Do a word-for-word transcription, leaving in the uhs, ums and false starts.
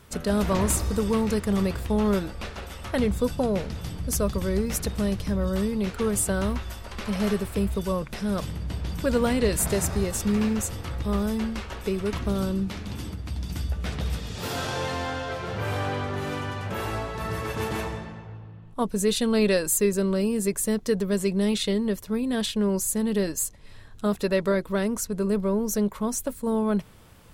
To Davos for the World Economic Forum. And in football, the Socceroos to play Cameroon in Curaçao ahead of the FIFA World Cup. With the latest S B S News, I'm Biwa Kwan. Opposition leader Susan Lee has accepted the resignation of three National senators after they broke ranks with the Liberals and crossed the floor on